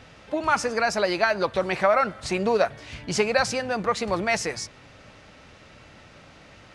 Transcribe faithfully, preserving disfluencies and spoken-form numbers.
Pumas es gracias a la llegada del doctor Mejía Barón, sin duda, y seguirá siendo en próximos meses.